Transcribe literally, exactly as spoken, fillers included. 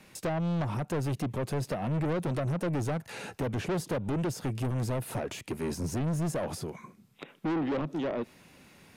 Potsdam hat er sich die Proteste angehört und dann hat er gesagt, der Beschluss der Bundesregierung sei falsch gewesen. Sehen Sie es auch so? Nun, wir hatten ja als